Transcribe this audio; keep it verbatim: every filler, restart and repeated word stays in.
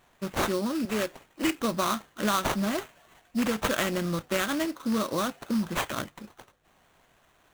Station wird Lipowa-Lasne wieder zu einem modernen Kurort umgestaltet.